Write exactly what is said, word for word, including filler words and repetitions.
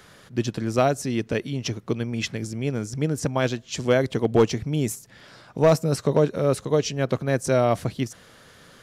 диджиталізації та інших економічних змін зміниться майже чверть робочих місць. Власне, скорочення торкнеться фахівців